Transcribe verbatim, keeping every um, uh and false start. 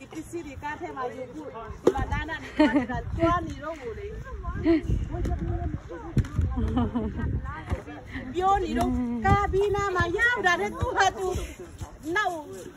Siri kate maju ku di mana dan tuan ni lo boleh. Bio ni lo kabina maya udah ada tu hatu nau